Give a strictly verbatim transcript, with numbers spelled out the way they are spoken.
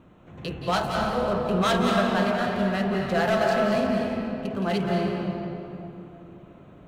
एक बात समझो और दिमाग में बैठा लेना कि मैं कोई जारा वसीम नहीं हूँ कि तुम्हारी दुनिया